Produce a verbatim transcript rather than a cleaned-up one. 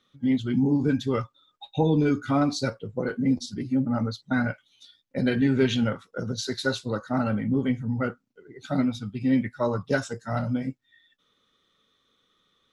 It means we move into a whole new concept of what it means to be human on this planet, and a new vision of, of a successful economy, moving from what economists are beginning to call a death economy